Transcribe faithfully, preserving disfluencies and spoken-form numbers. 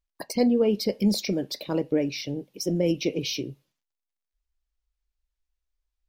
Attenuator instrument calibration is a major issue.